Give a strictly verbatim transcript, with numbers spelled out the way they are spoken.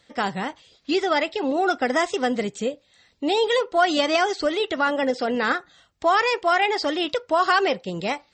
இது வரைக்கும் மூணு கடுதாசி வந்துருச்சு. நீங்களும் போய் எதையாவது சொல்லிட்டு வாங்கன்னு சொன்னா போறேன் போறேன்னு சொல்லிட்டு போகாம இருக்கீங்க.